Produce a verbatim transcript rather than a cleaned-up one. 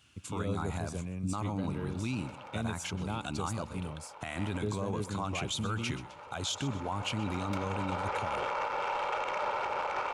For I have not only relieved, but actually annihilated, and in a glow of conscious virtue, I stood watching the unloading of the car.